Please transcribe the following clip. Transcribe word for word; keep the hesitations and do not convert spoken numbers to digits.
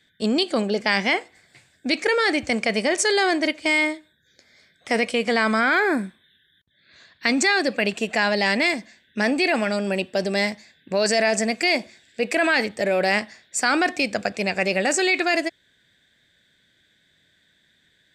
இன்னைக்கு உங்களுக்காக விக்ரமாதித்தன் கதைகள் சொல்ல வந்திருக்கேன். கதை கேட்கலாமா? அஞ்சாவது படிக்கு காவலான மந்திர மனோன்மணி பதுமை போஜராஜனுக்கு விக்ரமாதித்தரோட சாமர்த்தியத்தை பற்றின கதைகளை சொல்லிட்டு வருது.